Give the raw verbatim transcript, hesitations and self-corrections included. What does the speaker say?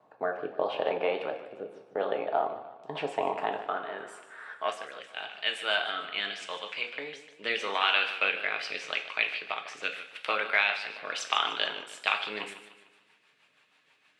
where people should engage with, because it's really um, interesting and kind of fun, is also really sad, is the um, Anna Silva papers. There's a lot of photographs. There's like quite a few boxes of photographs and correspondence, documents